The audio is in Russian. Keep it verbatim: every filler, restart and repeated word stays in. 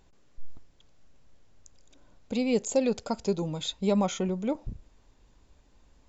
привет салют как ты думаешь я машу люблю